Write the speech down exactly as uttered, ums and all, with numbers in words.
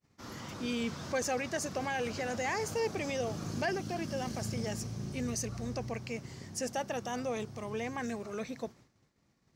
Y pues ahorita se toma la ligera de, ah, está deprimido, va al doctor y te dan pastillas. Y no es el punto, porque se está tratando el problema neurológico